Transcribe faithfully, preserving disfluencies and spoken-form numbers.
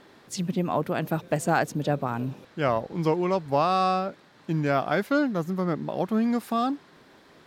Sich mit dem Auto einfach besser als mit der Bahn. Ja, unser Urlaub war in der Eifel. Da sind wir mit dem Auto hingefahren.